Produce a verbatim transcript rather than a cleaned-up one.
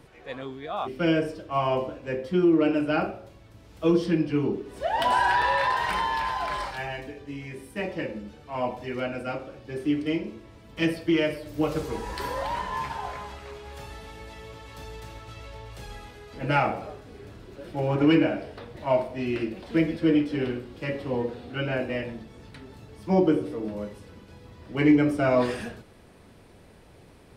Then who we are. First of the two runners-up, Ocean Jewel. And the second of the runners-up this evening, S B S Waterproof. And now, for the winner of the twenty twenty-two Cape Talk Lula Land Small Business Awards, winning themselves